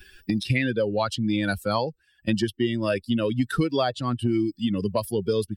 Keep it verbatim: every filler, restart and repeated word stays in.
in Canada watching the N F L and just being like, you know, you could latch onto, you know, the Buffalo Bills